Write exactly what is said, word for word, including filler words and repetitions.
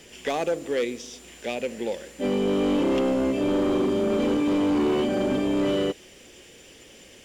God of grace, God of glory.